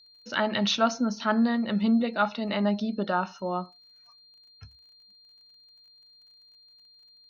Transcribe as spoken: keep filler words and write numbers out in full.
ein entschlossenes Handeln im Hinblick auf den Energiebedarf vor.